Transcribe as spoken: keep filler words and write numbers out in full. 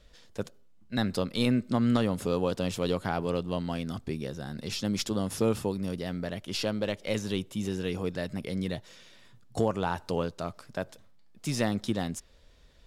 Tehát nem tudom, én nagyon föl voltam és vagyok háborodva mai napig ezen, és nem is tudom fölfogni, hogy emberek, és emberek ezrei, tízezrei hogy lehetnek ennyire korlátoltak. Tehát tizenkilenc